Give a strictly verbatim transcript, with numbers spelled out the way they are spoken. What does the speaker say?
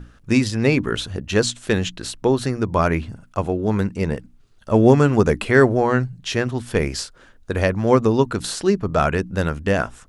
These neighbors had just finished disposing the body of a woman in it, a woman with a careworn, gentle face that had more the look of sleep about it than of death.